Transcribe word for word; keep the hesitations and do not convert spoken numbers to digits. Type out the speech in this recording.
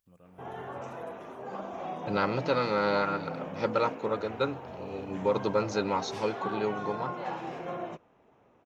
أنا عامةً أنا باحب ألعب كورة جدًا، وبرضه بانزل مع صحابي كل يوم جمعة.